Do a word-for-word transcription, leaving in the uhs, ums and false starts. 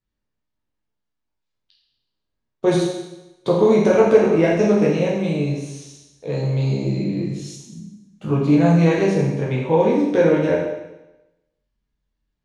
Pues toco guitarra, pero y antes lo tenía en mis, en mis rutinas diarias entre mis hobbies, pero ya